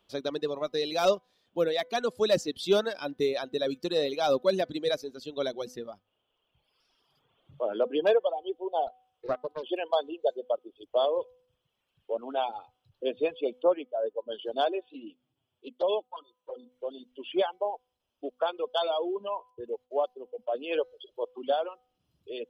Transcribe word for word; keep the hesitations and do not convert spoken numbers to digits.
exactamente por parte de Delgado. Bueno, y acá no fue la excepción ante, ante la victoria de Delgado. ¿Cuál es la primera sensación con la cual se va? Bueno, lo primero para mí fue una de las convenciones más lindas que he participado, con una presencia histórica de convencionales y, y todos con, con, con entusiasmo, buscando cada uno de los cuatro compañeros que se postularon, eh,